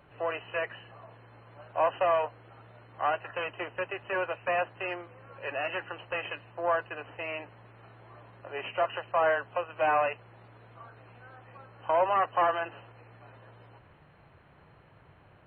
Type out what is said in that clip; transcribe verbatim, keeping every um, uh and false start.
forty-six. Also, R two thirty-two fifty-two is a fast team, an engine from Station four to the scene of a structure fire in Pleasant Valley. Palomar Apartments.